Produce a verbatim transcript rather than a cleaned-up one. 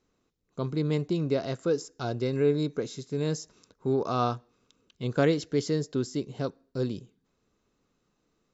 complementing their efforts are general practitioners who are encourage patients to seek help early